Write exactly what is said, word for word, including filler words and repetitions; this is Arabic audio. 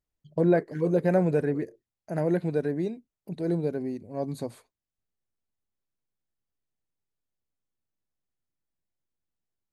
اقول لك اقول لك انا مدربين. انا اقول لك مدربين وانت تقول لي مدربين ونقعد نصف.